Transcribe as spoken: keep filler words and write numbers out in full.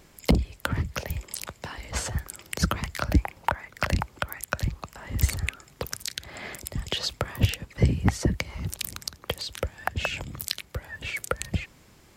The crackling fire sounds, crackling, crackling, crackling fire sound. Now just brush your face, okay? Just brush, brush, brush.